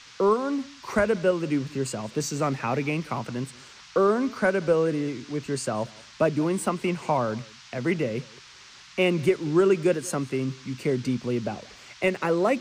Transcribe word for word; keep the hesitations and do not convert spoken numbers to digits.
Earn credibility with yourself. This is on how to gain confidence. Earn credibility with yourself by doing something hard every day and get really good at something you care deeply about. And I like